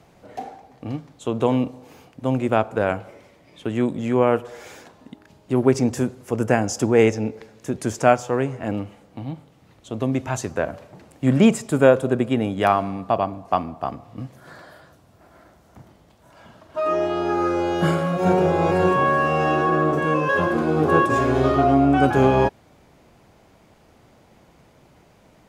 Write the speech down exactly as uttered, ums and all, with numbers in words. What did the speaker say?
Mm? So don't don't give up there. So you you are you're waiting to for the dance to wait and to, to start. Sorry, and mm-hmm. so don't be passive there. You lead to the to the beginning. Yam ba bam bam bam. Mm?